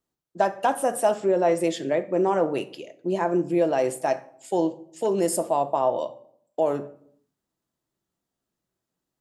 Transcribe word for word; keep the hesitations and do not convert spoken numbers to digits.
that that's that self-realization, right? We're not awake yet. We haven't realized that full fullness of our power or